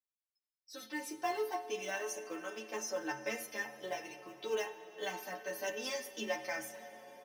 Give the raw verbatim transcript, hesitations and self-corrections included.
Sus principales actividades económicas son la pesca, la agricultura, las artesanías y la caza.